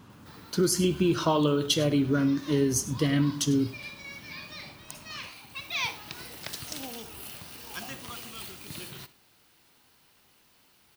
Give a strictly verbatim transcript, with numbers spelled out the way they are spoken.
Through Sleepy Hollow, Cherry Run is dammed to